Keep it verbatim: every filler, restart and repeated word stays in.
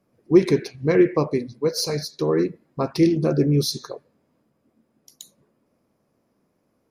Wicked, Mary Poppins, West Side Story, Matilda the Musical.